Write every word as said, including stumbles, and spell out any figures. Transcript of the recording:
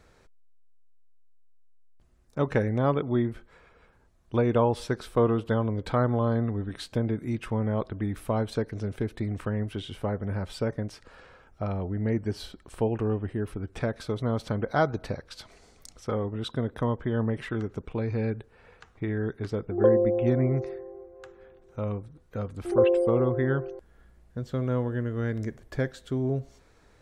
Okay, now that we've laid all six photos down on the timeline, we've extended each one out to be five seconds and fifteen frames, which is five and a half seconds. Uh, we made this folder over here for the text, so now it's time to add the text. So we're just going to come up here and make sure that the playhead here is at the very beginning of, of the first photo here. And so now we're going to go ahead and get the text tool.